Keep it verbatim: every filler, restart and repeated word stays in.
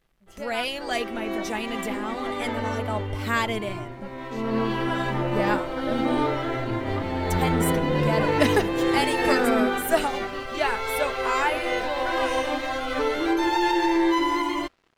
Pray like my vagina down, and then like I'll pat it in. Yeah. Tends to get it. Anyway, so yeah, so I